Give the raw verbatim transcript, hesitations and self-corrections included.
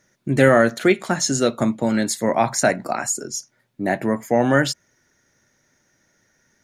There are three classes of components for oxide glasses: network formers,